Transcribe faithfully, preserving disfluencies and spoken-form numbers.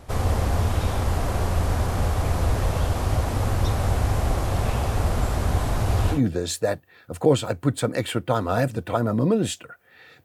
This that, of course, I put some extra time. I have the time. I'm a minister.